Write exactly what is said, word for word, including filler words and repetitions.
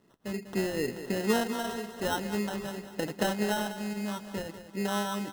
que se duerma y que alguien vaya a despertarla, no sé, no...